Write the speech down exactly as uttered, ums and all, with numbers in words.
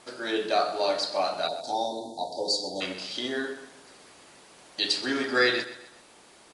grid dot blogspot dot com. I'll post the link here. It's really great.